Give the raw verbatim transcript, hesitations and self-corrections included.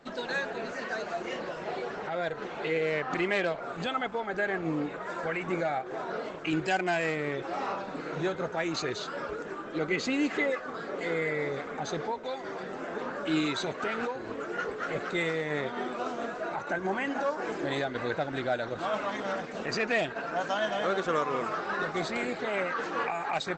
A ver, eh, primero, yo no me puedo meter en política interna de, de otros países. Lo que sí dije eh, hace poco y sostengo es que hasta el momento... Vení, dame, porque está complicada la cosa. ¿Es este? A ver que yo lo arrugo. Lo que sí dije a, hace